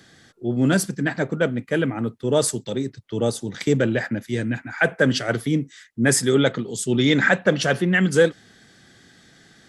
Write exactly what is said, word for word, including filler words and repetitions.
وبمناسبة ان احنا كنا بنتكلم عن التراث وطريقة التراث والخيبة اللي احنا فيها، ان احنا حتى مش عارفين، الناس اللي يقول لك الاصوليين حتى مش عارفين نعمل زي